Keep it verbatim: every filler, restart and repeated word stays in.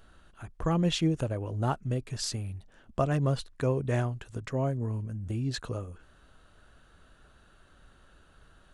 I promise you that I will not make a scene, but I must go down to the drawing-room in these clothes.